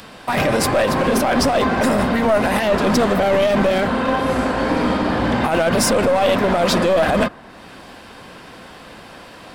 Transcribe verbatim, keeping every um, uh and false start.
back in this place, but it sounds like we weren't ahead until the very end there. And I'm just so delighted we managed to do it. And